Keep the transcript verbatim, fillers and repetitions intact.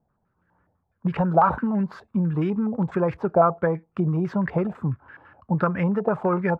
Wie kann Lachen uns im Leben und vielleicht sogar bei Genesung helfen? Und am Ende der Folge